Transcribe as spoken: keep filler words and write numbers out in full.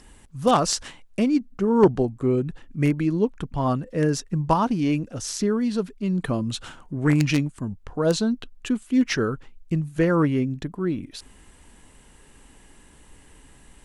Thus, any durable good may be looked upon as embodying a series of incomes ranging from present to future in varying degrees.